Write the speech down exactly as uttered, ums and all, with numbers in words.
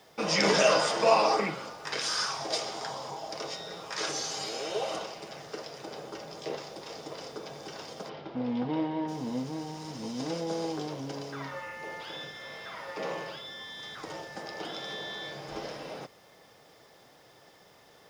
You hellspawn!